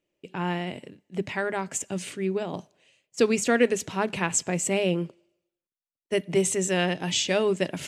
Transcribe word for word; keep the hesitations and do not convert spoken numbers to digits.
uh, the paradox of free will. So we started this podcast by saying that this is a, a show that